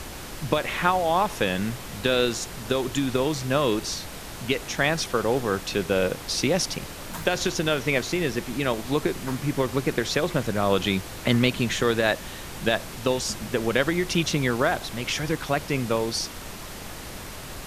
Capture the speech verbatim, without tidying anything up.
But how often does do those notes get transferred over to the C S team? That's just another thing I've seen is if, you know, look at when people look at their sales methodology and making sure that that those that whatever you're teaching your reps, make sure they're collecting those